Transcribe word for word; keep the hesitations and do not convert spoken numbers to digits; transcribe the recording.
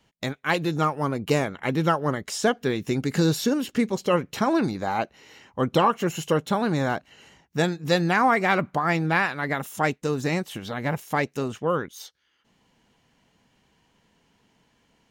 And I did not want, again, I did not want to accept anything, because as soon as people started telling me that, or doctors would start telling me that, then then now I got to bind that, and I got to fight those answers, and I got to fight those words.